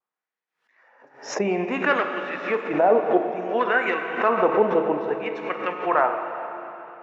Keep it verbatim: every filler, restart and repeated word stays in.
S'hi indica la posició final obtinguda i el total de punts aconseguits per temporada.